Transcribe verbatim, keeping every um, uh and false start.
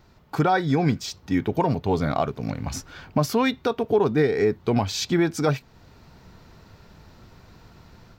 暗い夜道っていうところも当然あると思います。まあ、そういったところで、えっとまあ、識別が